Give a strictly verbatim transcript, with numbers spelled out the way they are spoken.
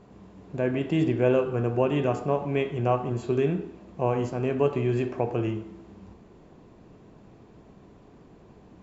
diabetes develop when the body does not make enough insulin or is unable to use it properly